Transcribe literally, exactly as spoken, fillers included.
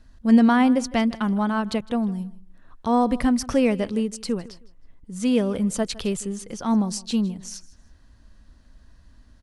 When the mind is bent on one object only, all becomes clear that leads to it. Zeal in such cases is almost genius.